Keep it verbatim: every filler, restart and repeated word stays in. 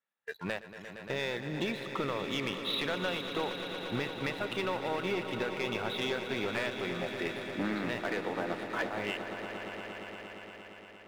ですね。えー、リスクの意味知らないと 目, 目先の利益だけに走りやすいよねというメッセージですね。ありがとうございます。はい。はい